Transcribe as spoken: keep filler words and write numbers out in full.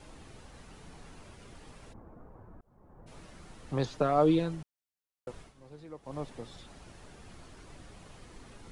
Me estaba viendo, no sé si lo conozcas.